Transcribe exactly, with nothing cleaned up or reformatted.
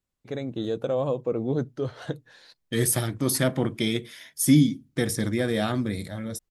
creen que yo trabajo por gusto. Exacto, o sea, porque sí, tercer día de hambre, algo así.